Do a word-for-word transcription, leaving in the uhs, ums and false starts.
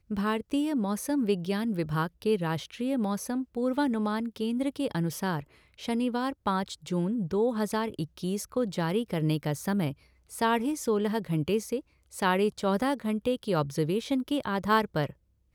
भारतीय मौसम विज्ञान विभाग के राष्ट्रीय मौसम पूर्वानुमान केंद्र के अनुसार शनिवार पाँच जून दो हज़ार इक्कीस को जारी करने का समय साढ़े सोलह घंटे से साढ़े चौदह घंटे के ऑब्ज़र्वेशन के आधार पर